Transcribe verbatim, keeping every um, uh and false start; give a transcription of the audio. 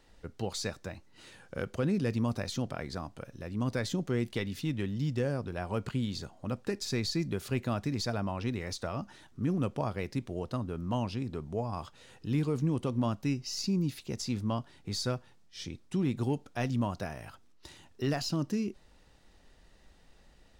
pour certains. Euh, prenez de l'alimentation, par exemple. L'alimentation peut être qualifiée de leader de la reprise. On a peut-être cessé de fréquenter les salles à manger des restaurants, mais on n'a pas arrêté pour autant de manger et de boire. Les revenus ont augmenté significativement, et ça, chez tous les groupes alimentaires. La santé